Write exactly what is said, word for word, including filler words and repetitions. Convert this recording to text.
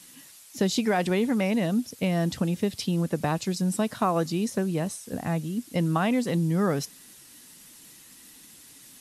So she graduated from A and M in twenty fifteen with a bachelor's in psychology. So yes, an Aggie, and minors in neuroscience.